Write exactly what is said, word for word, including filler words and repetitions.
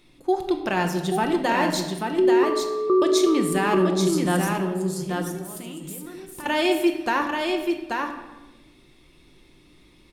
curto prazo de curto validade, prazo de validade, otimizar o otimizar uso das, uso das docentes para evitar, para evitar